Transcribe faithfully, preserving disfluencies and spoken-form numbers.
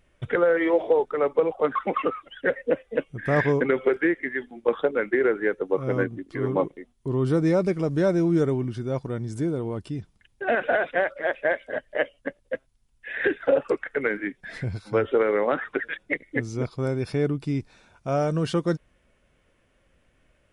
کله یو خو کله بل خو تا خو نو په دې کې چې بخنه ډیره زیاته بخنه دي چې مافي روزه دی یاد کړه بیا دی وې راول شي دا خو رانږدې در واقعي کنه دي بس را روان زه خدای خیر وکي نو شکر